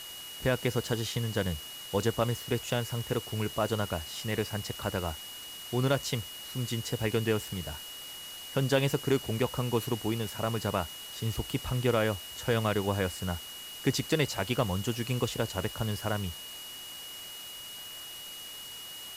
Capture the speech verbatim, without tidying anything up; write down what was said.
폐하께서 찾으시는 자는 어젯밤에 술에 취한 상태로 궁을 빠져나가 시내를 산책하다가 오늘 아침 숨진 채 발견되었습니다. 현장에서 그를 공격한 것으로 보이는 사람을 잡아 신속히 판결하여 처형하려고 하였으나 그 직전에 자기가 먼저 죽인 것이라 자백하는 사람이